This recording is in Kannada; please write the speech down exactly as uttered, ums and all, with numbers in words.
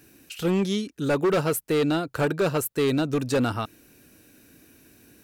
ಶೃಙ್ಗೀ ಲಗುಡಹಸ್ತೇನ ಖಡ್ಗಹಸ್ತೇನ ದುರ್ಜನಃ।